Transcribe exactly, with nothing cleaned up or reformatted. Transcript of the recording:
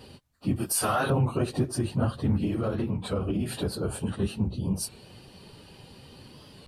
Die Bezahlung richtet sich nach dem jeweiligen Tarif des öffentlichen Dienstes.